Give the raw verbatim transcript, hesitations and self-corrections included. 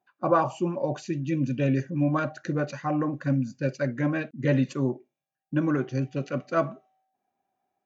ኣብ ኣክሱም ኦክሲጅን ዝደልዩ ሕሙማት ክበፅሓሎም ከም ዝተፀገመ ገሊፁ ንምሉእ ትሕዝቶ ፀብፃብ